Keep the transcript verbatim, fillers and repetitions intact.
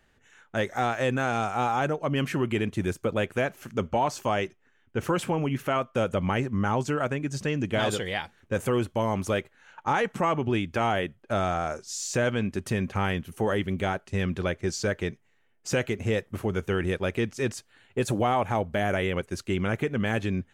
Like, uh, and uh, I don't. I mean, I'm sure we'll get into this, but like that, the boss fight, the first one where you fought the the Mauser, I think it's his name, the guy Mauser, that, yeah. that throws bombs. Like, I probably died uh, seven to ten times before I even got him to like his second second hit before the third hit. Like, it's it's it's wild how bad I am at this game, and I couldn't imagine